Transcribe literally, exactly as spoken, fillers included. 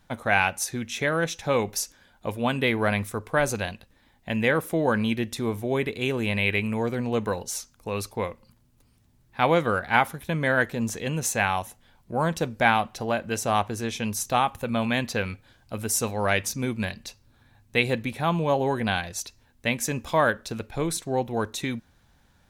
Democrats who cherished hopes of one day running for president, and therefore needed to avoid alienating Northern liberals, close quote. However, African Americans in the South weren't about to let this opposition stop the momentum of the civil rights movement. They had become well organized, thanks in part to the post-World War Two.